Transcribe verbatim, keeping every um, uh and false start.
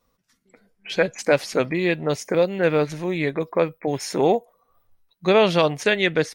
Przedstaw sobie jednostronny rozwój jego korpusu, grożące niebezpieczeństwo